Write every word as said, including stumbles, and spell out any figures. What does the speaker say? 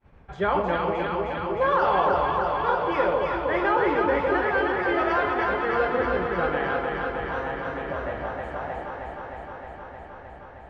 Don't know me. No. Fuck you. They know you. They said it under your life after you let them dumbass.